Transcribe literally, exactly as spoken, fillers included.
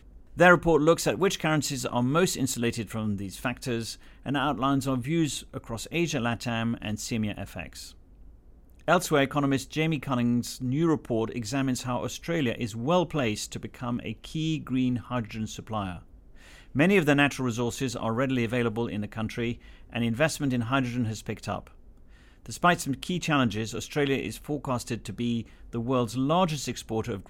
Their report looks at which currencies are most insulated from these factors and outlines our views across Asia, LATAM, and CEMEA F X. Elsewhere, economist Jamie Cunning's new report examines how Australia is well placed to become a key green hydrogen supplier. Many of the natural resources are readily available in the country, and investment in hydrogen has picked up. Despite some key challenges, Australia is forecasted to be the world's largest exporter of